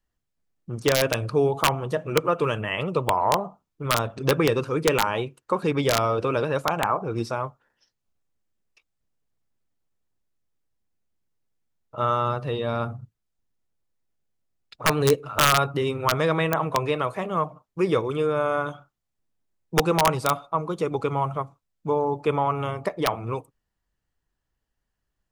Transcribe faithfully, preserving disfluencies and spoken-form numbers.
Mình chơi toàn thua không, chắc lúc đó tôi là nản tôi bỏ. Nhưng mà để bây giờ tôi thử chơi lại, có khi bây giờ tôi lại có thể phá đảo được thì sao? Ờ, thì ờ, ông nghĩ ờ, thì ngoài Mega Man ra ông còn game nào khác nữa không? Ví dụ như ờ, Pokemon thì sao? Ông có chơi Pokemon không? Pokemon ờ, các dòng luôn.